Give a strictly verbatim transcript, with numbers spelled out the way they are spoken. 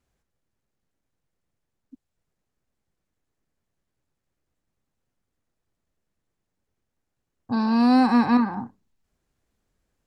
Hmm, mm, mm.